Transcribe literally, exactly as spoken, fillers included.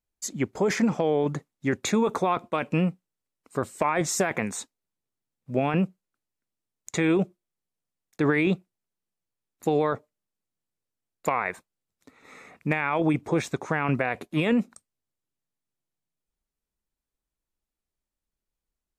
You push and hold your two o'clock button for five seconds. One, two, three, four, five. Now we push the crown back in.